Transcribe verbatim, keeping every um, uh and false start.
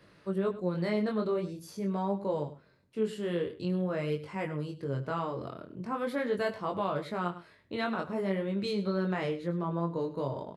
我觉得国内那么多遗弃猫狗，就是因为太容易得到了。他们甚至在淘宝上一两百块钱人民币都能买一只猫猫狗狗。